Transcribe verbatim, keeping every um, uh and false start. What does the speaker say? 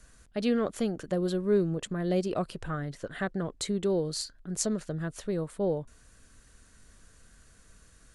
I do not think that there was a room which my lady occupied that had not two doors, and some of them had three or four.